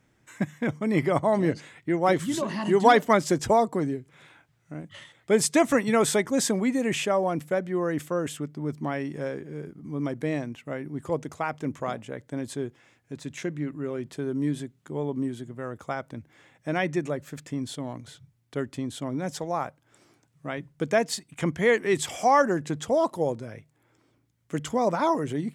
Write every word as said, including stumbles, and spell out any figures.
When you go home, your your wife you know your wife it. wants to talk with you, right? But it's different, you know. It's like, listen, we did a show on February first with with my uh, with my band, right? We call it the Clapton Project, and it's a it's a tribute really to the music, all the music of Eric Clapton. And I did like fifteen songs, thirteen songs. That's a lot, right? But that's compared. It's harder to talk all day for twelve hours. Are you